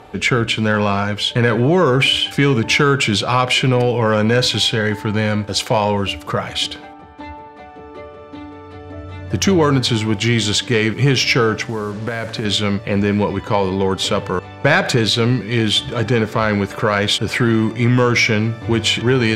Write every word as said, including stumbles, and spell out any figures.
the church in their lives, and at worst, feel the church is optional or unnecessary for them as followers of Christ. The two ordinances which Jesus gave his church were baptism and then what we call the Lord's Supper. Baptism is identifying with Christ through immersion, which really